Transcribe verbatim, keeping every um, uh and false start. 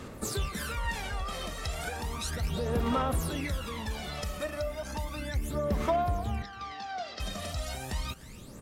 במעשה ידינו, ברוח וביצרו